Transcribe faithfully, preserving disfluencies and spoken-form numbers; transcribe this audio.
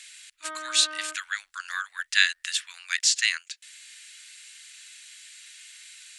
Of course, if the real Bernard were dead, this will might stand.